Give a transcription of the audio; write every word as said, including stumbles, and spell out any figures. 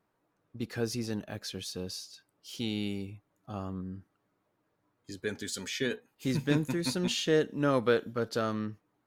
because he's an exorcist, he um he's been through some shit. He's been through some shit. No, but but um